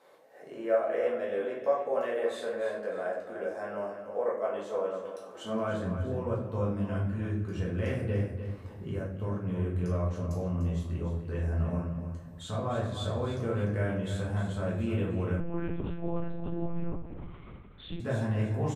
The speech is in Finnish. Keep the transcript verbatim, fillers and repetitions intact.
Ja Eemeli oli pakon edessä myöntämään, että kyllä hän on organisoinut salaisen puoluetoiminnan Kyyhkysen lehden ja Tornionjokilaakson kommunistijohtaja hän on. Salaisessa oikeudenkäynnissä hän sai viiden vuoden puhdistusvuodesta tuomioon. Sitä hän ei koskaan